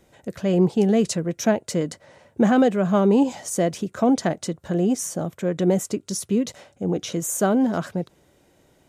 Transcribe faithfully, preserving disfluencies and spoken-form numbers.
a claim he later retracted. Mohammed Rahami said he contacted police after a domestic dispute in which his son, Ahmed